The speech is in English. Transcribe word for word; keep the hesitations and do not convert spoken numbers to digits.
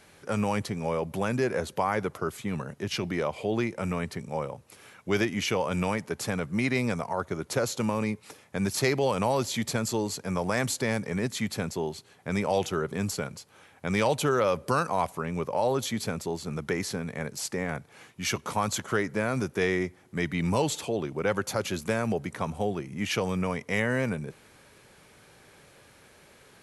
anointing oil, blended as by the perfumer. It shall be a holy anointing oil. With it you shall anoint the tent of meeting and the ark of the testimony, and the table and all its utensils, and the lampstand and its utensils, and the altar of incense, and the altar of burnt offering with all its utensils, and the basin and its stand. You shall consecrate them that they may be most holy. Whatever touches them will become holy. You shall anoint Aaron and